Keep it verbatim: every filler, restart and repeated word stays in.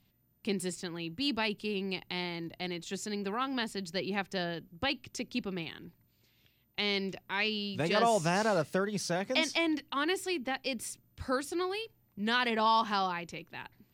consistently be biking, and and it's just sending the wrong message that you have to bike to keep a man. And I they just, got all that out of thirty seconds. And and honestly, that it's personally not at all how I take that.